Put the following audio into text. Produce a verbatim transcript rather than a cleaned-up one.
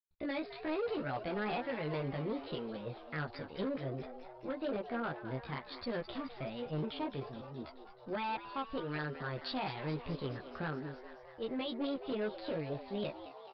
The most friendly robin I ever remember meeting with, out of England, was in a garden attached to a cafe in Trebizond, where, hopping round my chair and picking up crumbs, it made me feel curiously at